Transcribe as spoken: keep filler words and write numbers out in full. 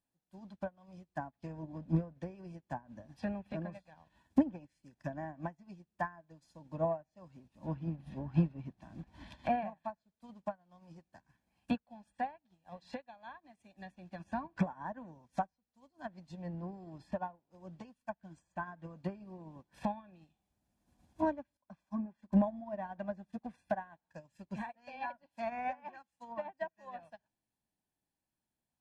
tudo para não me irritar, porque eu me odeio irritada. Você não fica não, legal. Ninguém fica, né? Mas eu irritada, eu sou grossa, é horrível, horrível, horrível irritada. É. Eu faço tudo para não me irritar. E consegue? Chega lá nessa, nessa intenção? Claro, faço tudo na vida, diminuo, sei lá, eu odeio ficar cansada, eu odeio... Fome? Olha, a fome eu fico mal-humorada, mas eu fico fraca, eu fico sem a, perde a força. Perde a força.